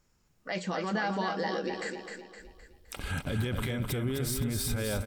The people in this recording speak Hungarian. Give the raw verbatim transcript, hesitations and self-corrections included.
Egy harmadába lelövik. Egyébként Will Smith helyett